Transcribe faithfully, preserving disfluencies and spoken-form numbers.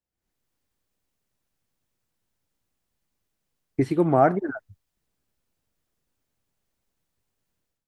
किसी को मार दिया था?